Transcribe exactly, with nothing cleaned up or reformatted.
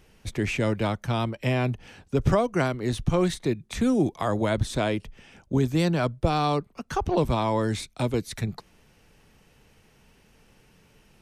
master show dot com, and the program is posted to our website within about a couple of hours of its conclusion.